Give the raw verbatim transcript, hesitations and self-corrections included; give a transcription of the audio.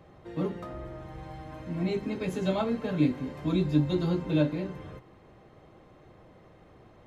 और मैंने इतने पैसे जमा भी कर लिए थे, पूरी जिद्दोजहद लगाकर